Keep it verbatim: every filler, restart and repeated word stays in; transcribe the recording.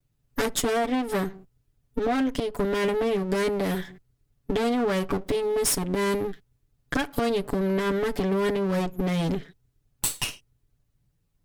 Achua River, mol ki kumalo me Uganda, donyo wa i piny me Sudan, ka onyo i kum nam ma kilwongo ni White Nile.